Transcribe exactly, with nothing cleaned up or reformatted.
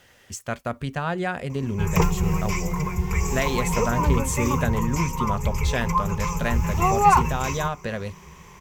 Startup Italia e dell'Univenture Award. Lei è stata anche inserita nell'ultima top cento under trenta di Forza Italia per aver